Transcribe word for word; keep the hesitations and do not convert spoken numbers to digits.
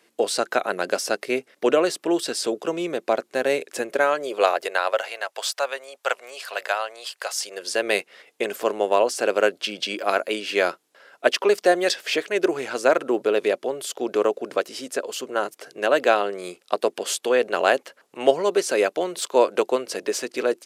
Osaka a Nagasaki podali spolu se soukromými partnery centrální vládě návrhy na postavení prvních legálních kasín v zemi, informoval server G G R Asia. Ačkoliv téměř všechny druhy hazardu byly v Japonsku do roku dva tisíce osmnáct nelegální, a to po sto jedna let, mohlo by se Japonsko do konce desetiletí